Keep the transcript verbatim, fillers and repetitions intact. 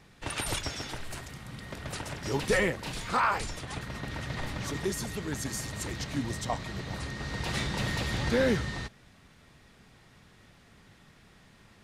Yo, Dan, hide! So this is the Resistance H Q was talking about. Damn!